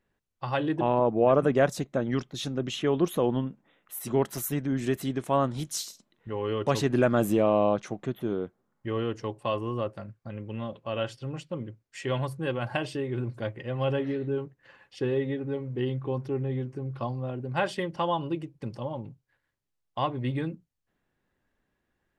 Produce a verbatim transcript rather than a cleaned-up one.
Halledip Aa, bu arada gerçekten yurt dışında bir şey olursa onun sigortasıydı, ücretiydi falan hiç yo yo baş çok edilemez ya. Çok kötü. yo yo çok fazla zaten. Hani bunu araştırmıştım bir bir şey olmasın diye ben her şeye girdim kanka. M R'a girdim, şeye girdim, beyin kontrolüne girdim, kan verdim. Her şeyim tamamdı gittim tamam mı? Abi bir gün